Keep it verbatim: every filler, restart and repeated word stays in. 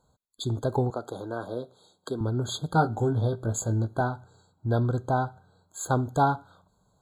चिंतकों का कहना है कि मनुष्य का गुण है प्रसन्नता, नम्रता, समता